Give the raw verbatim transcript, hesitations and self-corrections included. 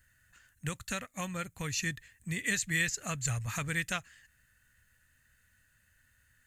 ዶክተር ዑመር ኮሽድ ኒ ኤስ ቢ ኤስ ኣብዛ ሓበሬታ